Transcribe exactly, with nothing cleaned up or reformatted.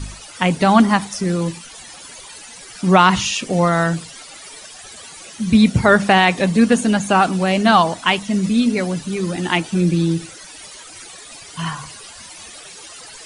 I don't have to rush or be perfect or do this in a certain way. No, I can be here with you and I can be